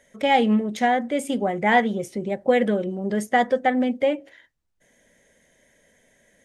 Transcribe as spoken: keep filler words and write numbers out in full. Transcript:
que hay mucha desigualdad y estoy de acuerdo, el mundo está totalmente